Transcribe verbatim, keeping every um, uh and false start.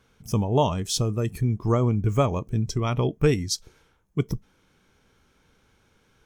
them alive so they can grow and develop into adult bees. With the